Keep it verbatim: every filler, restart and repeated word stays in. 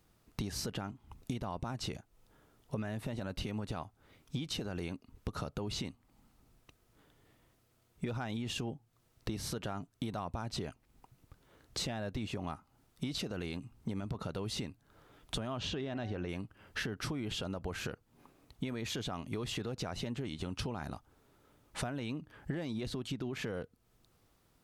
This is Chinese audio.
第四章一到八节，我们分享的题目叫一切的灵不可都信。约翰一书第四章一到八节，亲爱的弟兄啊，一切的灵你们不可都信，总要试验那些灵是出于神的不是，因为世上有许多假先知已经出来了。凡灵认耶稣基督是